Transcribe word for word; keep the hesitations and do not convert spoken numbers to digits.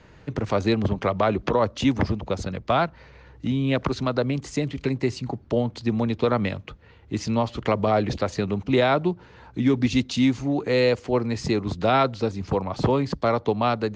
para fazermos um trabalho proativo junto com a Sanepar, em aproximadamente cento e trinta e cinco pontos de monitoramento. Esse nosso trabalho está sendo ampliado e o objetivo é fornecer os dados, as informações para a tomada de